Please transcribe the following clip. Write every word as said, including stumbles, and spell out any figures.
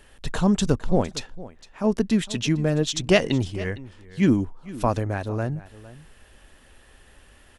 To come to the point, how the deuce did you manage to get in here, you, Father Madeleine?